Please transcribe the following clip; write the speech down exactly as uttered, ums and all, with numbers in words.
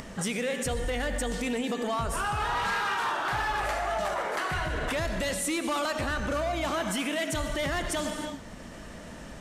जिगरे चलते हैं, चलती नहीं बकवास। क्या देसी बालक हैं ब्रो, यहाँ जिगरे चलते हैं, चल